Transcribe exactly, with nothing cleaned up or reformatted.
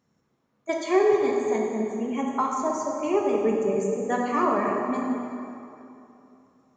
Determinate sentencing has also severely reduced the power of many.